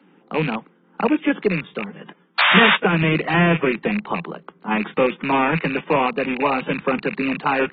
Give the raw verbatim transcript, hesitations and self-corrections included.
Oh no, I was just getting started. Next, I made everything public. I exposed Mark and the fraud that he was in front of the entire